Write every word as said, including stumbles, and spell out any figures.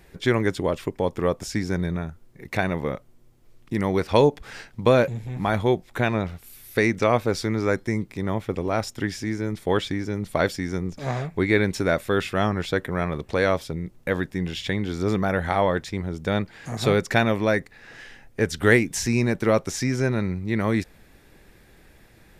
You don't get to watch football throughout the season in a kind of a, you know, with hope. But mm-hmm. my hope kind of fades off as soon as I think, you know, for the last three seasons, four seasons, five seasons, uh-huh. we get into that first round or second round of the playoffs and everything just changes. It doesn't matter how our team has done. Uh-huh. So it's kind of like, it's great seeing it throughout the season. And, you know, you